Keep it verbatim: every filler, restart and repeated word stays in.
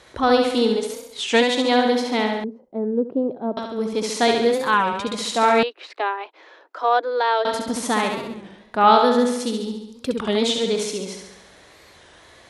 Polyphemus, stretching out his hand and looking up with his sightless eye to the starry sky, called aloud to Poseidon, god of the sea, to punish Odysseus.